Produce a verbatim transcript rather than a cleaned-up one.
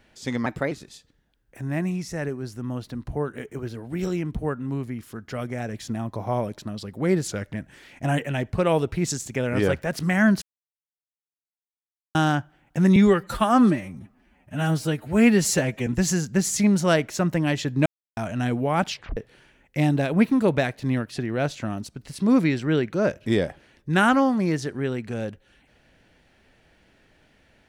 singing my praises. And then he said it was the most important, it was a really important movie for drug addicts and alcoholics. And I was like, wait a second. And I and I put all the pieces together. And I was yeah. like, that's Maron's. Uh, and then you were coming. And I was like, wait a second. This is this seems like something I should know about. And I watched it. And uh, we can go back to New York City restaurants, but this movie is really good. Yeah. Not only is it really good,